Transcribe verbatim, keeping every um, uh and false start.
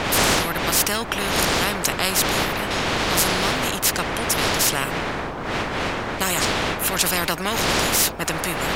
Door de pastelkleurige ruimte ijsbeerde als een man die iets kapot wilde slaan. Nou ja, voor zover dat mogelijk is met een puber.